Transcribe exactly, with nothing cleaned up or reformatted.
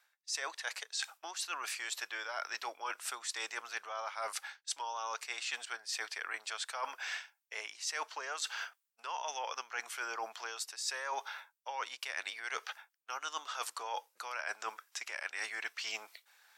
sell tickets. Most of them refuse to do that. They don't want full stadiums. They'd rather have small allocations when Celtic Rangers come. Uh, you sell players. Not a lot of them bring through their own players to sell. Or you get into Europe. None of them have got, got it in them to get into a European